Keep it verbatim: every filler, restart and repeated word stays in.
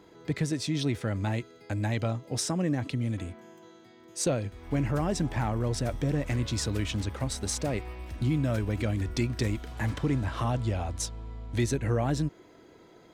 because it's usually for a mate, a neighbour, or someone in our community. So, when Horizon Power rolls out better energy solutions across the state, you know we're going to dig deep and put in the hard yards. Visit Horizon